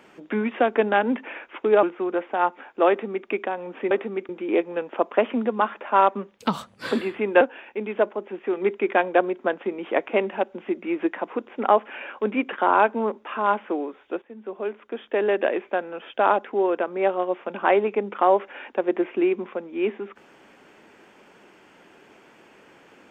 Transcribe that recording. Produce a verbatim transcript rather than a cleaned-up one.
Büßer genannt. Früher so, dass da Leute mitgegangen sind, Leute mit, die irgendein Verbrechen gemacht haben. Ach. Und die sind da in dieser Prozession mitgegangen, damit man sie nicht erkennt, hatten sie diese Kapuzen auf. Und die tragen Passos. Das sind so Holzgestelle, da ist dann eine Statue oder mehrere von Heiligen drauf. Da wird das Leben von Jesus